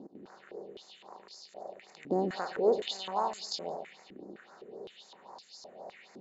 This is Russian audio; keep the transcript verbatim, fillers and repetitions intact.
Да,